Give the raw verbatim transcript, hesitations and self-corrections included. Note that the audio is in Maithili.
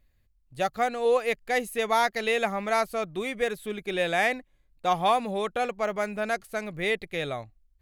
जखन ओ एकहि सेवाक लेल हमरासँ दुइ बेर शुल्क लेलनि तऽ हम होटल प्रबंधनक सङ्ग भेँट कयलहुँ।